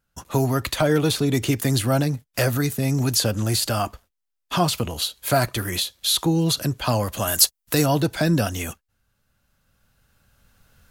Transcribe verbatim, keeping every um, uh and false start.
who work tirelessly to keep things running, everything would suddenly stop. Hospitals, factories, schools, and power plants, they all depend on you.